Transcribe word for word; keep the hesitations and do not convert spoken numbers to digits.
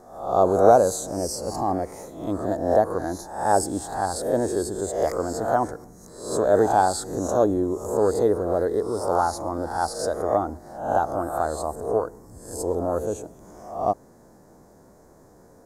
uh, with Redis and its atomic increment and decrement, as each task finishes, it just decrements a counter. So every task can tell you authoritatively whether it was the last one in the task set to run. At that point, it fires off the port. It's a little more efficient.